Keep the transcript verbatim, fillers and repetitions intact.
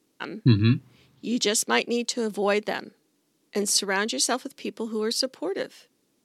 them. Mm-hmm. You just might need to avoid them and surround yourself with people who are supportive.